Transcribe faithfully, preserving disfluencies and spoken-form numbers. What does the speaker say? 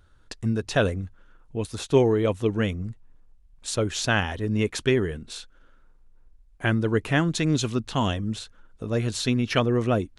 in the telling was the story of the ring, so sad in the experience, and the recountings of the times that they had seen each other of late.